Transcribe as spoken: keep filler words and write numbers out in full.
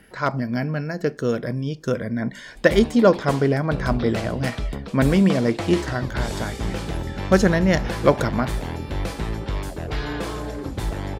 ทำอย่างนั้นมันน่าจะเกิดอันนี้เกิดอันนั้นแต่ไอ้ที่เราทำไปแล้วมันทำไปแล้วไงมันไม่มีอะไรที่ค้างคาใจเพราะฉะนั้นเนี่ยเรากลับมา